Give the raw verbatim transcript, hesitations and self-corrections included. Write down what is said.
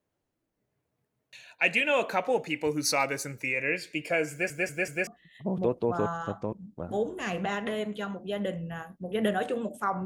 I do know a couple of people who saw this in theaters because this this this this Ồ, tốt Một tốt tốt thật uh, tốt. Vâng. bốn ngày ba đêm cho một gia đình, à, một gia đình ở chung một phòng